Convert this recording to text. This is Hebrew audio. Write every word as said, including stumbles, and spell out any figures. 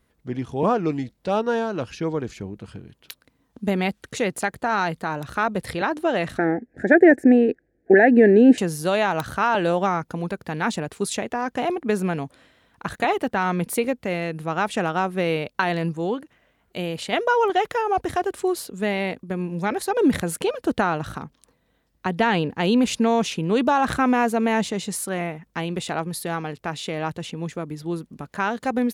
ולכאורה לא ניתן היה לחשוב על אפשרות אחרת. באמת, כשהצגת את ההלכה בתחילת דבריך, חשבתי לעצמי, אולי הגיוני שזוהי ההלכה לאור הכמות הקטנה של הדפוס שהייתה קיימת בזמנו. אך כעת אתה מציג את דבריו של הרב איילנבורג, שהם באו על רקע מהפכת הדפוס, ובמובן מסוים הם מחזקים את אותה ההלכה. עדיין, האם ישנו שינוי בהלכה מאז המאה ה-שש עשרה? האם בשלב מסוים עלתה שאלת השימוש והבזבוז בקרקע